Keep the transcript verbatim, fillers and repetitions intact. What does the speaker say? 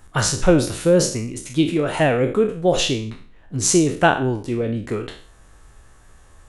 I suppose the first thing is to give your hair a good washing and see if that will do any good.